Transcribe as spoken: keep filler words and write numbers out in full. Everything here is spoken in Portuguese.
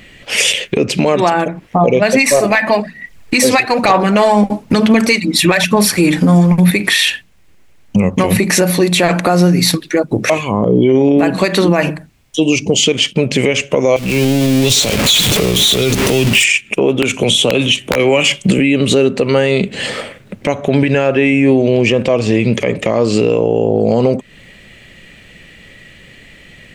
Eu te marco. Claro, mas isso vai com, isso vai com calma, não, não te martirizes, vais conseguir, não, não fiques okay. não fiques aflito já por causa disso, não te preocupes. Ah, eu... Vai correr tudo bem. Todos os conselhos que me tiveres para dar, eu aceito. Todos, todos os conselhos. Pá, eu acho que devíamos era também para combinar aí um jantarzinho cá em casa ou, ou não.